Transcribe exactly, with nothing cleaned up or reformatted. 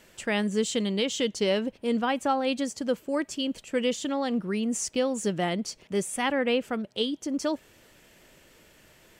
Transition Initiative invites all ages to the fourteenth Traditional and Green Skills event this Saturday from eight until